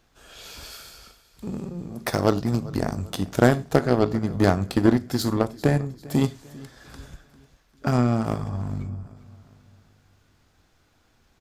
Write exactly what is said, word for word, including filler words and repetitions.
Mm, Cavallini bianchi, trenta cavallini bianchi dritti sull'attenti. Ah,